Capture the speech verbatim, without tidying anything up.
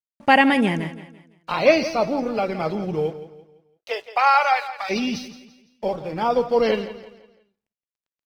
para mañana. A esa burla de Maduro, que para el país ordenado por él,